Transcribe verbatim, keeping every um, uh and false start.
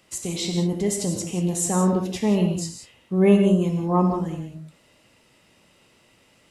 station in the distance came the sound of trains ringing and rumbling.